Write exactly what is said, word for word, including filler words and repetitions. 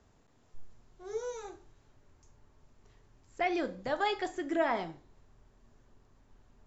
салют давай ка сыграем